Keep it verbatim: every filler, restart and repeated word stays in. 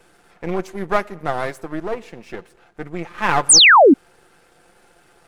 in which we recognize the relationships that we have with